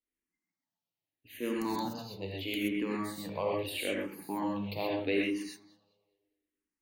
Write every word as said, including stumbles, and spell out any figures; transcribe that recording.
The film also has Jamie Dornan orchestra performing cowbells.